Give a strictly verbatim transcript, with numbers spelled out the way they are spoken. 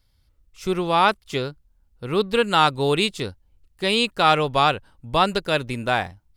शुरुआत च, रुद्र नागोरी च केईं कारोबार बंद करी दिंदा ऐ।